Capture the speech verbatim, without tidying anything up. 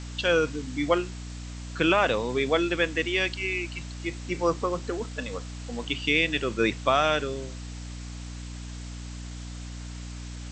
O sea, igual, claro, igual dependería qué, qué, qué tipo de juegos te gustan igual. Como qué género, de disparo.